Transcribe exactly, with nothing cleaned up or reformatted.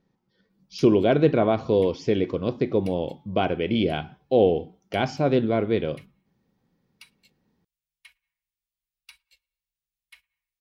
Su lugar de trabajo se le conoce como barbería o casa del barbero.